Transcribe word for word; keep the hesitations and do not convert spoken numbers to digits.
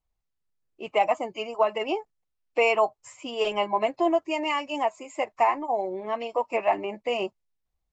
y te haga sentir igual de bien. Pero si en el momento uno tiene a alguien así cercano o un amigo que realmente